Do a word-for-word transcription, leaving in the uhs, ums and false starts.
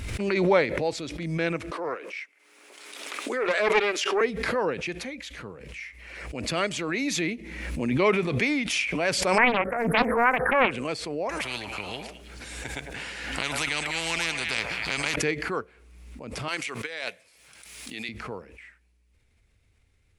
way. Paul says, be men of courage. We are to evidence great courage. It takes courage. When times are easy, when you go to the beach, last time I went, I got a lot of courage, unless the water's a little cold. I don't think I'm going in today. I may take courage. When times are bad, you need courage.